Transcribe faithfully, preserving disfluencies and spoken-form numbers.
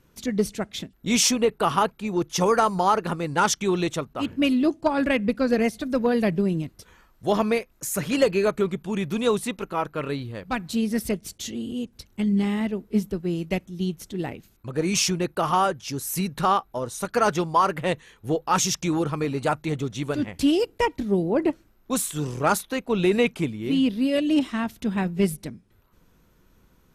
to destruction. यीशु ने कहा कि वो चौड़ा मार्ग हमें नाश की ओर ले चलता है. It may look all right because the rest of the world are doing it. वो हमें सही लगेगा क्योंकि पूरी दुनिया उसी प्रकार कर रही है. But Jesus said, straight and narrow is the way that leads to life. मगर यीशु ने कहा जो सीधा और सकरा जो मार्ग है वो आशीष की ओर हमें ले जाती है जो जीवन है. To take that road, उस रास्ते को लेने के लिए we really have to have wisdom.